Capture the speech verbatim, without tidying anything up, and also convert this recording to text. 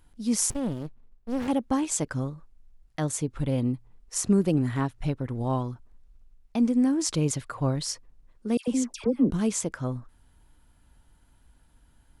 You say you had a bicycle, Elsie put in, smoothing the half-papered wall. And in those days, of course, ladies didn't bicycle.